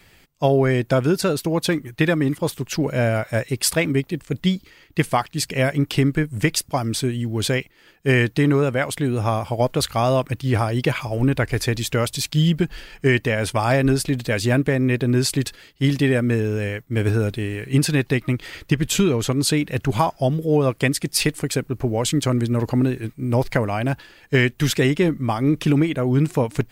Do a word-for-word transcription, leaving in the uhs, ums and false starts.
Og øh, der er vedtaget store ting. Det der med infrastruktur er, er ekstremt vigtigt, fordi det faktisk er en kæmpe vækstbremse i U S A. Øh, det er noget, erhvervslivet har, har råbt og skreget om, at de har ikke havne, der kan tage de største skibe. Øh, deres veje er nedslidt, deres jernbanenet er nedslidt. Hele det der med, med hvad hedder det, internetdækning, det betyder jo sådan set, at du har områder ganske tæt, for eksempel på Washington, hvis når du kommer ned i North Carolina. Øh, du skal ikke mange kilometer uden for, for